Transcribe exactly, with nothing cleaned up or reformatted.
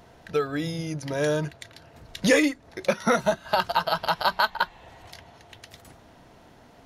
The reeds, man. Yeet!